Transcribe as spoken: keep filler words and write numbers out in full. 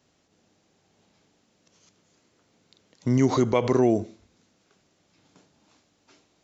нюхай бобру